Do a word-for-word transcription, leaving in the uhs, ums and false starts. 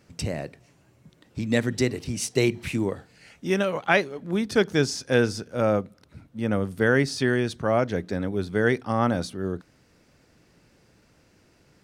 Ted. He never did it. He stayed pure. You know, I we took this as uh, you know, a very serious project, and it was very honest. We were